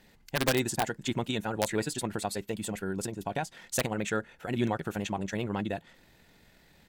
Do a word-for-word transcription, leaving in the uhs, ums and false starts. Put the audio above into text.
Hey everybody, this is Patrick, the Chief Monkey and founder of Wall Street Oasis. Just wanted to first off say thank you so much for listening to this podcast. Second, I want to make sure for any of you in the market for financial modeling training, remind you that